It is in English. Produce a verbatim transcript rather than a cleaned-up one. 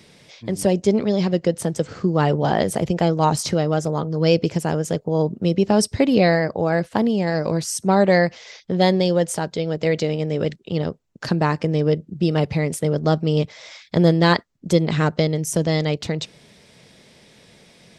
Mm-hmm. And so I didn't really have a good sense of who I was. I think I lost who I was along the way because I was like, well, maybe if I was prettier or funnier or smarter, then they would stop doing what they were doing and they would, you know, come back and they would be my parents and they would love me. And then that didn't happen. And so then I turned to